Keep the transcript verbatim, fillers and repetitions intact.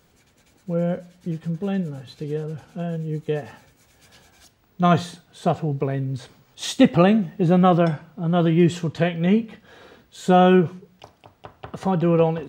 where you can blend those together and you get nice subtle blends. Stippling is another another useful technique. So if I do it on